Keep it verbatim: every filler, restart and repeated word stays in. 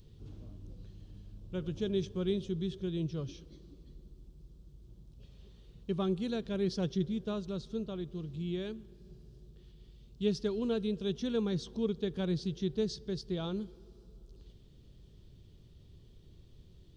Preacucernici părinți, iubiți credincioși, Evanghelia care s-a citit azi la Sfânta Liturghie este una dintre cele mai scurte care se citesc peste an